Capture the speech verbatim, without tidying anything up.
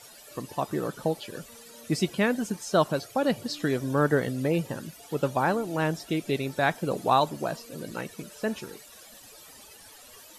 from popular culture. You see, Kansas itself has quite a history of murder and mayhem, with a violent landscape dating back to the Wild West in the nineteenth century.